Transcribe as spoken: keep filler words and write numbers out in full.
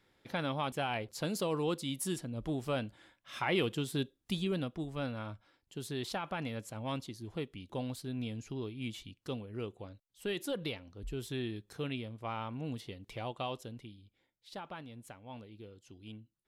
看的话，在成熟逻辑制程的部分，还有就是低润的部分啊，就是下半年的展望其实会比公司年初的预期更为乐观，所以这两个就是科力研发目前调高整体下半年展望的一个主因。